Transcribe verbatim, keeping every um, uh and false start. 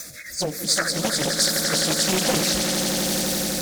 So we start